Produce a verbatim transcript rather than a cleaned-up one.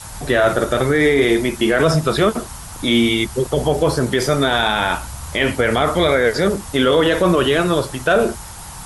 que a tratar de mitigar la situación y poco a poco se empiezan a enfermar por la radiación y luego ya cuando llegan al hospital